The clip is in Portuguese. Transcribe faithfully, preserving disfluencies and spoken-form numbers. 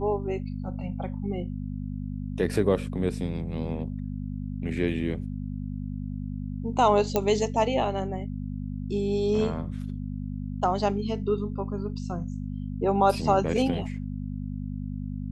vou ver o que eu tenho pra comer. O que é que você gosta de comer assim no, no dia a dia? Então, eu sou vegetariana, né? E Ah, então já me reduz um pouco as opções. Eu moro sim, sozinha, bastante.